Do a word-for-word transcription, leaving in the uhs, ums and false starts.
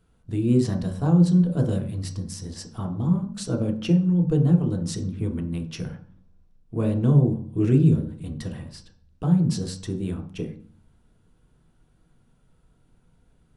These and a thousand other instances are marks of a general benevolence in human nature, where no real interest binds us to the object.